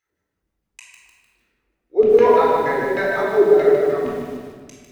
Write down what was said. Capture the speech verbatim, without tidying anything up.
Wodo agble ɖe abolo me.